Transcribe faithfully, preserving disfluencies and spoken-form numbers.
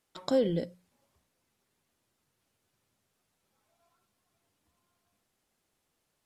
Teɛqel.